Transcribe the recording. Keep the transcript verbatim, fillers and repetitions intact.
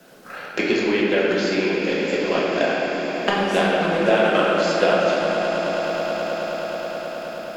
Because we've never seen anything like that. That, that amount of stuff.